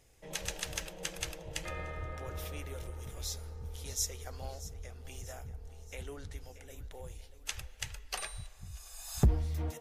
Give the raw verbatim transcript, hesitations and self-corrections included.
Porfirio Rubirosa, quien se llamó en vida el último Playboy.